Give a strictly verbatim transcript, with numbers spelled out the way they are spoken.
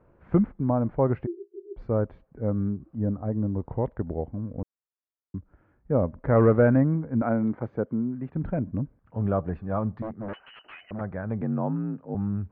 fünften Mal in Folge steht die Website ähm, ihren eigenen Rekord gebrochen. Und ja, Caravanning in allen Facetten liegt im Trend, ne? Unglaublich, ja. Und die haben wir gerne genommen, um